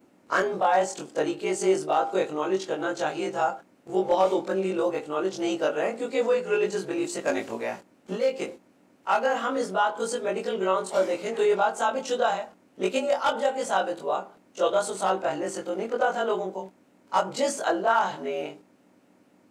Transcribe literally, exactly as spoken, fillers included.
Unbiased तरीके से इस बात को एक्नॉलेज करना चाहिए था, वो बहुत ओपनली लोग एक्नॉलेज नहीं कर रहे हैं क्योंकि वो एक रिलीजियस बिलीफ से कनेक्ट हो गया है। लेकिन अगर हम इस बात को सिर्फ मेडिकल ग्राउंड्स पर देखें तो ये बात साबित शुदा है, लेकिन ये अब जाके साबित हुआ, चौदह सौ साल पहले से तो नहीं पता था लोगों को। अब जिस अल्लाह ने